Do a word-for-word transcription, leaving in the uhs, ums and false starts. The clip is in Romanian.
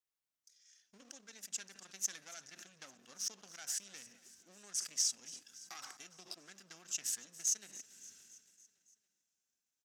Nu pot beneficia de protecție legală a dreptului de autor fotografiile unor scrisori, acte, documente de orice fel, desenete.